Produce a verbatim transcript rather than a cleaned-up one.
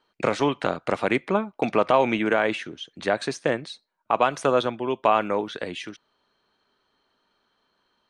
Resulta preferible completar o millorar eixos ja existents abans de desenvolupar nous eixos.